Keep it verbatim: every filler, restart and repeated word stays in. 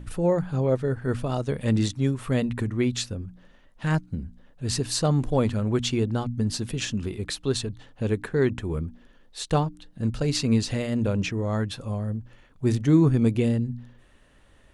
Before, however, her father and his new friend could reach them, Hatton, as if some point on which he had not been sufficiently explicit had occurred to him, stopped and, placing his hand on Gerard's arm, withdrew him again